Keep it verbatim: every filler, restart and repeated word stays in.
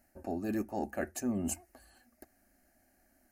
political cartoons